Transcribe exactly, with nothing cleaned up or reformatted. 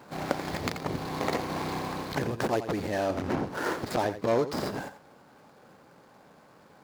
It looks like we have five votes.